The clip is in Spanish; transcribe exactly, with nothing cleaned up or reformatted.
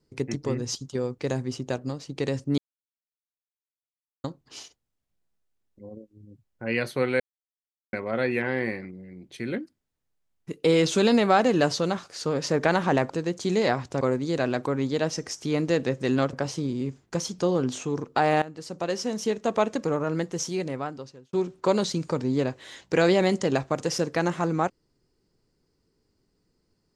qué tipo Ujú. de sitio quieras visitar, ¿no? Si quieres ni, ¿no? Allá suele nevar allá en, en Chile. Eh, suele nevar en las zonas so- cercanas a la costa de Chile hasta la cordillera. La cordillera se extiende desde el norte casi, casi todo el sur. Eh, desaparece en cierta parte, pero realmente sigue nevando hacia el sur, con o sin cordillera. Pero obviamente en las partes cercanas al mar